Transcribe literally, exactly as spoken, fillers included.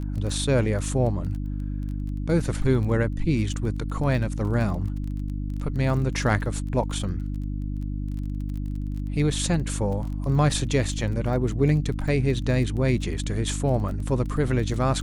and a surlier foreman, both of whom were appeased with the coin of the realm, put me on the track of Bloxham. He was sent for on my suggestion that I was willing to pay his day's wages to his foreman for the privilege of asking